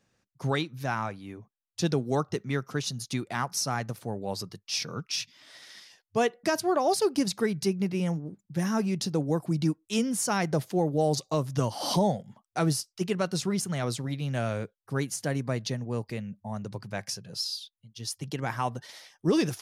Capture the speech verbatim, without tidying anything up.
great value to the work that mere Christians do outside the four walls of the church. But God's word also gives great dignity and value to the work we do inside the four walls of the home. I was thinking about this recently. I was reading a great study by Jen Wilkin on the book of Exodus and just thinking about how the really the